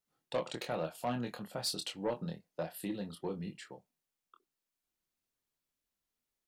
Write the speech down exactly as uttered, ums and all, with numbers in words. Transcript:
Doctor Keller finally confesses to Rodney their feelings were mutual.